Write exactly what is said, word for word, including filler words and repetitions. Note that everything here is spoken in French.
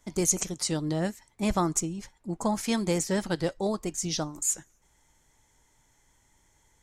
des écritures neuves, inventives ou confirment des œuvres de haute exigence.